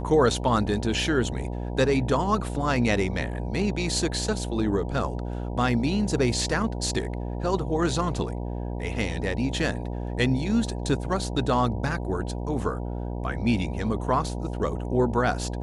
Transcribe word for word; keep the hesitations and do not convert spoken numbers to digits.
correspondent assures me that a dog flying at a man may be successfully repelled by means of a stout stick held horizontally, a hand at each end, and used to thrust the dog backwards over by meeting him across the throat or breast.